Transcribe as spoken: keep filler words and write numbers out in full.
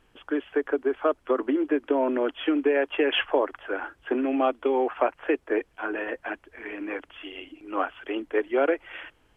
Scris că, de fapt, vorbim de două noțiuni de aceeași forță. Sunt numai două fațete ale energiei noastre interioare,